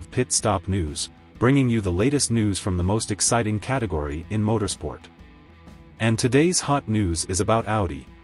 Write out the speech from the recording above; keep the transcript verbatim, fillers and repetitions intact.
Pit Stop News, bringing you the latest news from the most exciting category in motorsport. And today's hot news is about Audi.